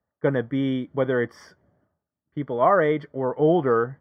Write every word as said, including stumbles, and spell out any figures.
going to be, whether it's people our age or older,